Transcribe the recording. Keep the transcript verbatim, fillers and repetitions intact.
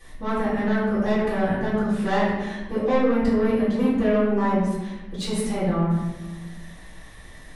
Mother and Uncle Edgar and Uncle Fred, they all went away and lived their own lives, but she stayed on.